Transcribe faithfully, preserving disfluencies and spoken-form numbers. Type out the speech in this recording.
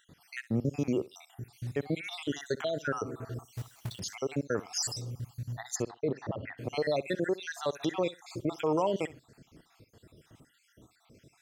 Immediately, immediately the governor was really nervous. I said, wait a minute, I didn't realize I was dealing with a Roman.